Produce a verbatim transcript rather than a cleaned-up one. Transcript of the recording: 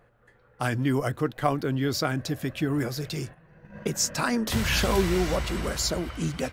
I knew I could count on your scientific curiosity. It's time to show you what you were so eager